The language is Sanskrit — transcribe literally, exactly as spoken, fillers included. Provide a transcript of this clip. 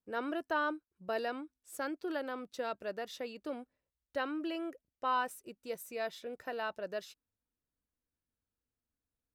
नम्रतां, बलं, सन्तुलनं च प्रदर्शयितुं टम्बलिङ्ग् पास् इत्यस्य शृङ्खला प्रदर्शिता।